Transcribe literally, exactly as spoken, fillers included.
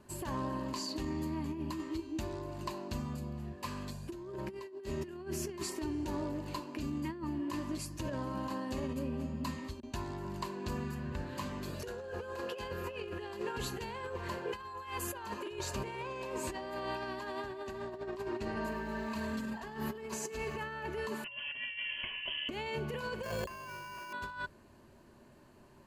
Dentro de